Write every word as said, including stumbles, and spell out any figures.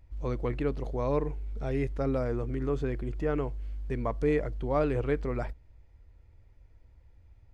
o de cualquier otro jugador. Ahí está la de dos mil doce de Cristiano, de Mbappé, actuales, retro, las